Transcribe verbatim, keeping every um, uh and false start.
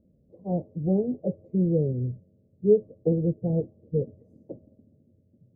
Caught one of two ways, with or without kicks.